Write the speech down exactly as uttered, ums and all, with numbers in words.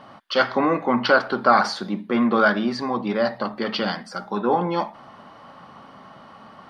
C'è comunque un certo tasso di pendolarismo diretto a Piacenza, Codogno